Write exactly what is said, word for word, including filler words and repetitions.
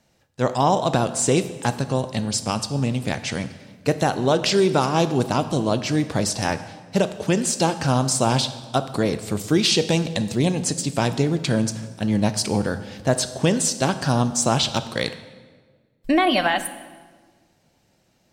They're all about safe, ethical, and responsible manufacturing. Get that luxury vibe without the luxury price tag. Hit up quince.com slash upgrade for free shipping and three sixty-five day returns on your next order. That's quince.com slash upgrade. Many of us